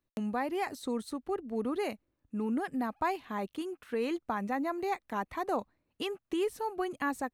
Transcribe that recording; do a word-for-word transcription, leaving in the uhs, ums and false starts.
ᱢᱩᱢᱵᱟᱭ ᱨᱮᱭᱟᱜ ᱥᱩᱨᱥᱩᱯᱩᱨ ᱵᱩᱨᱩ ᱨᱮ ᱱᱩᱱᱟᱹᱜ ᱱᱟᱯᱟᱭ ᱦᱟᱭᱠᱤᱝ ᱴᱨᱮᱭᱞ ᱯᱟᱸᱡᱟ ᱧᱟᱢ ᱨᱮᱭᱟᱜ ᱠᱟᱛᱷᱟ ᱫᱚ ᱤᱧ ᱛᱤᱥ ᱦᱚᱸ ᱵᱟᱹᱧ ᱟᱸᱥ ᱟᱠᱟᱱᱟ ᱾